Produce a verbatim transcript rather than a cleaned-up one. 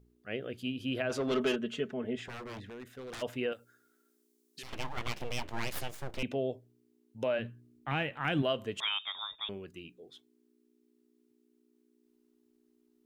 right? Like he, he has a little bit of the chip on his shoulder. He's very Philadelphia. I don't really can be abrasive for people, but I I love that with the Eagles.